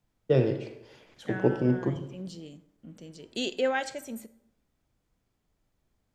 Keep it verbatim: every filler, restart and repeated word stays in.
Entende? Isso é um pouquinho Ah, por. entendi, entendi. E eu acho que assim,